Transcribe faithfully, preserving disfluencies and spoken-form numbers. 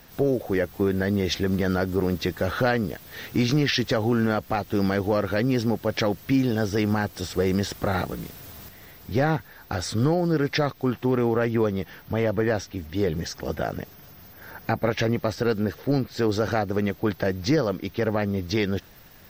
эпоху, якую нанеслі мне на грунце кахання, і знішчыць агульную апатыю майго арганізму пачаў пільна займацца сваімі справамі. Я асноўны рычаг культуры ў раёне, мае абавязкі вельмі складаны. Апрача непасрэдных функцыяў загадвання культаддзелам і кіравання дзейнасцю